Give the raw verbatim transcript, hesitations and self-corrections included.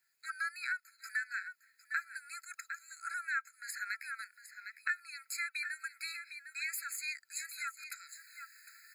अन्नानै आंखौ बुनाङा आं नोंनि गथ'खौ रोङा बुंनो सानाखैमोन आंनि ओंथिया बेनोमोन दि बेयो सासे जुनिया गथ'।